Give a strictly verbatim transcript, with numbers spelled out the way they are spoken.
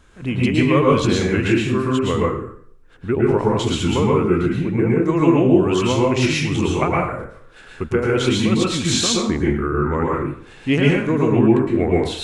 He came up with his ambition for his mother. Bill promised his mother that he would never go to war as long as she was alive. But that as he must do something to earn money, he had to go to war at once.